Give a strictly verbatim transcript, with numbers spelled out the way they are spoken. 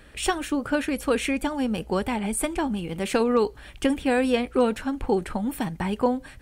上述课税措施将为美国带来三兆美元的收入。整体而言，若川普重返白宫，